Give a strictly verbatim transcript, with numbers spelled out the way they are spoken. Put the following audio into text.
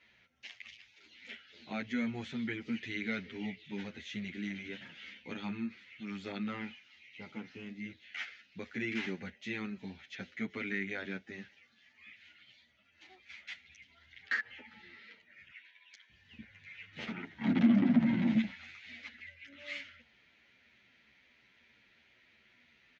आज जो है मौसम बिल्कुल ठीक है, धूप बहुत अच्छी निकली हुई है। और हम रोज़ाना क्या करते हैं जी, बकरी के जो बच्चे हैं उनको छत के ऊपर लेके आ जाते हैं।